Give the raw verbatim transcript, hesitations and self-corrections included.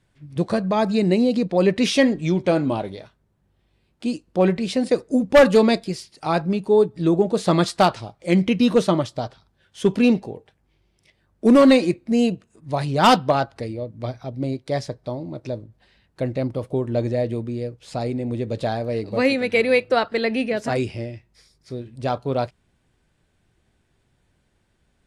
दुखद बात ये नहीं है कि पॉलिटिशियन यू टर्न मार गया, कि पॉलिटिशियन से ऊपर जो मैं किस आदमी को, लोगों को समझता था, एंटिटी को समझता था, सुप्रीम कोर्ट, उन्होंने इतनी वाहियात बात कही। और अब मैं ये कह सकता हूँ, मतलब कंटेम्प्ट ऑफ कोर्ट लग जाए जो भी है, साई ने मुझे बचाया हुआ एक बार, वही मैं कह रही हूँ, एक तो आप पे लग ही गया था, साई है तो जाको राख